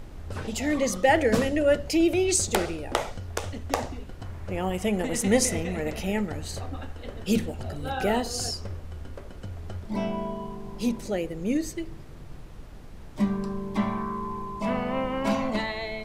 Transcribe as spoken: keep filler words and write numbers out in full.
He turned his bedroom into a T V studio. The only thing that was missing were the cameras. He'd welcome the guests. He'd play the music.